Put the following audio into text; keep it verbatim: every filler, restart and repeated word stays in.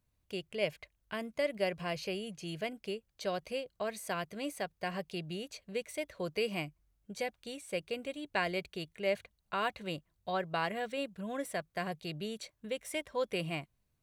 के क्लेफ़्ट अंतर्गर्भाशयी जीवन के चौथे और सातवें सप्ताह के बीच विकसित होते हैं, जबकि सेकेंडरी पैलेट के क्लेफ़्ट आठवें और बारहवें भ्रूण सप्ताह के बीच विकसित होते हैं।